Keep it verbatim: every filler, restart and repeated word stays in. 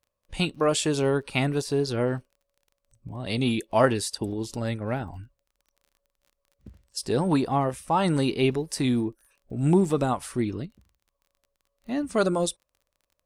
paintbrushes or canvases or, well, any artist tools laying around. Still, we are finally able to move about freely, and for the most